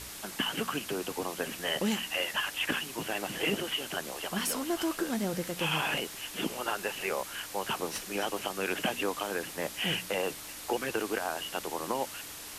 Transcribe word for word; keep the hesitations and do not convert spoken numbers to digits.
田作りというところのですね、えー、はちかいにございます映像シアターにお邪魔しております。そんな遠くまでお出かけに。はい、そうなんですよ。もう多分ミワードさんのいるスタジオからですね、うん、えー、ごメートルぐらいしたところの